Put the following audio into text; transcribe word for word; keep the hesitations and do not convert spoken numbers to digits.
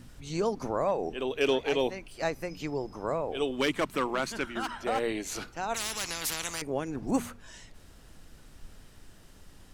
You'll grow. It'll, it'll, I, it'll. I think, I think you will grow. It'll wake up the rest of your days. Todd Hurlbut knows how to make one woof.